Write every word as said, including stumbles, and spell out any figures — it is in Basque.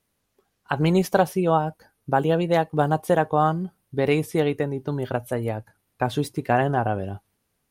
Administrazioak baliabideak banatzerakoan bereizi egiten ditu migratzaileak, kasuistikaren arabera.